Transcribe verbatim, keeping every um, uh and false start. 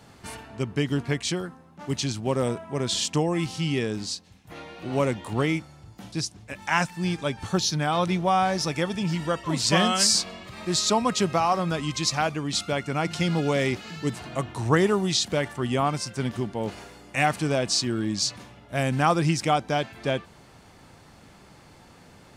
the bigger picture, which is what a what a story he is, what a great just athlete, like personality-wise, like everything he represents. There's so much about him that you just had to respect, and I came away with a greater respect for Giannis Antetokounmpo after that series. And now that he's got that that